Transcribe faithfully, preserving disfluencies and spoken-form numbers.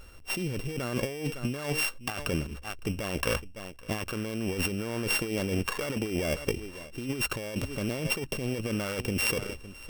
He had hit on old Nels Ackerman, the banker. Ackerman was enormously and incredibly wealthy. He was called the financial king of American City.